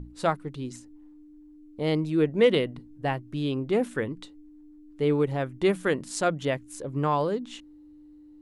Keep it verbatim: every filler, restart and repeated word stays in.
Socrates. And you admitted that being different, they would have different subjects of knowledge?